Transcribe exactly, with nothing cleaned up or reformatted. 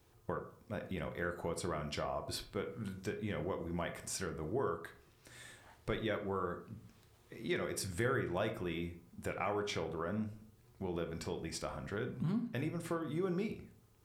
or, you know, air quotes around jobs, but, the, you know, what we might consider the work. But yet we're, you know, it's very likely that our children will live until at least one hundred. Mm-hmm. And even for you and me,